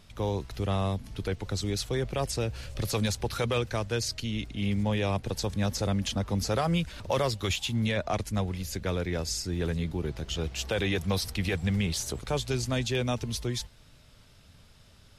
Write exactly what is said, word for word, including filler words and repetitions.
która tutaj pokazuje swoje prace, pracownia Spod Hebelka, deski i moja pracownia ceramiczna Koncerami oraz gościnnie Art na ulicy Galeria z Jeleniej Góry, także cztery jednostki w jednym miejscu. Każdy znajdzie na tym stoisku